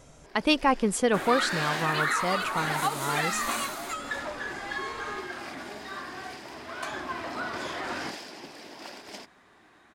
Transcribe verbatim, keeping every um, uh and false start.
I think I can sit a horse now, Ronald said, trying to rise.